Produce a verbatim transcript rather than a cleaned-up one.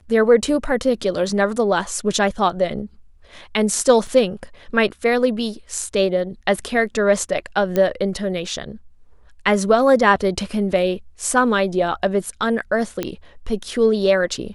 There were two particulars, nevertheless, which I thought then, and still think, might fairly be stated as characteristic of the intonation, as well adapted to convey some idea of its unearthly peculiarity.